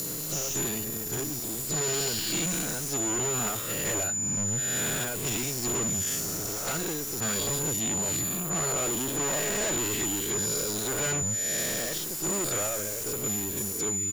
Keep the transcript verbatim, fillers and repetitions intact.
Insomma,